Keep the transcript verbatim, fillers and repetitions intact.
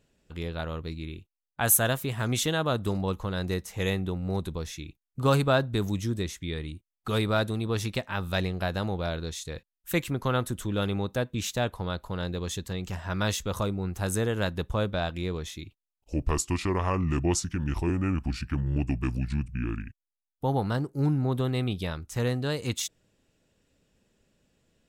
قرار بگیری. از طرفی همیشه نباید دنبال کننده ترند و مد باشی. گاهی باید به وجودش بیاری. گاهی باید اونی باشی که اولین قدمو برداشته. فکر میکنم تو طولانی مدت بیشتر کمک کننده باشه تا اینکه همش بخوای منتظر رد پای بقیه باشی. خب پس تو چرا هر لباسی که میخوای نمیپوشی که مدو به وجود بیاری؟ بابا من اون مدو نمیگم. ترندای اج